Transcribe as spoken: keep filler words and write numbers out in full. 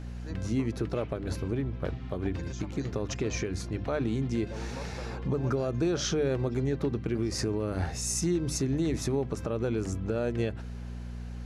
девять утра по местному времени, по, по времени Пекина. Толчки ощущались в Непале, Индии, Бангладеше. Магнитуда превысила семь. Сильнее всего пострадали здания